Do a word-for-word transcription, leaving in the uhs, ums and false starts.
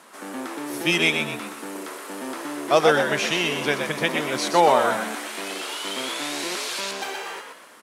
feeding other machines and continuing to score.